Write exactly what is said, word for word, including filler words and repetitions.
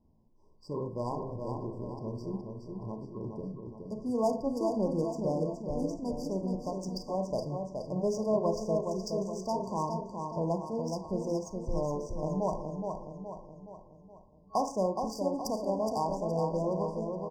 So with that, thank you for your attention, and have a great day. If you liked what you heard here today, please make sure to hit that subscribe button and visit our website, features dot com, for lectures, quizzes, polls, and more. Also, be sure to check out our apps that are available